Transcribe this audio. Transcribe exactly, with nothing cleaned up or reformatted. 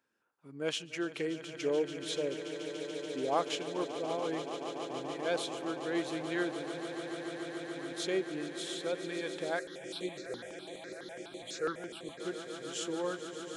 A messenger came to Job and said, "The oxen were plowing and the asses were grazing near them. When Sabeans suddenly attacked and seized them. The servants were put to the sword,